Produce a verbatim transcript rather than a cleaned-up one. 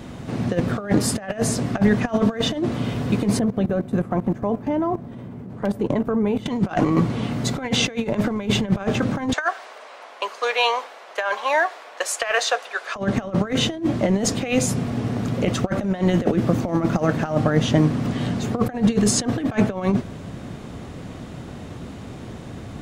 the current status of your calibration, you can simply go to the front control panel, press the information button. It's going to show you information about your printer, including down here, the status of your color calibration. In this case, it's recommended that we perform a color calibration. So we're going to do this simply by going